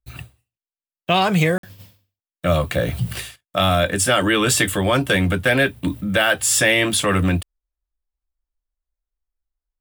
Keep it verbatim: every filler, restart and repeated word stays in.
Oh, I'm here. Oh, okay. Uh, it's not realistic for one thing, but then it that same sort of mentality